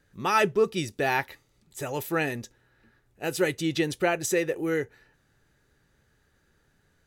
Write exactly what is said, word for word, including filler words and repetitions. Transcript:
MyBookie's back. Tell a friend. That's right, D Gen's proud to say that we're